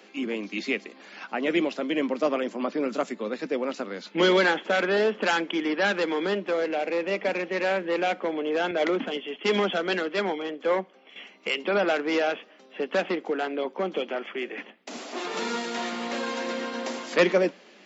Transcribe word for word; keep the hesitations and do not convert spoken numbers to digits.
y veintisiete. Añadimos también en portada la información del tráfico. D G T, buenas tardes. Muy buenas tardes. Tranquilidad de momento en la red de carreteras de la Comunidad Andaluza. Insistimos, al menos de momento, en todas las vías se está circulando con total fluidez. Cerca de